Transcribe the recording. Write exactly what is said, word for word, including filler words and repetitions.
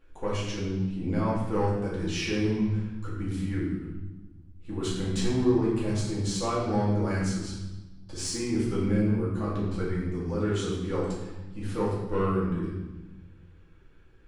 question, he now felt that his shame could be viewed. He was continually casting sidelong glances to see if the men were contemplating the letters of guilt he felt burned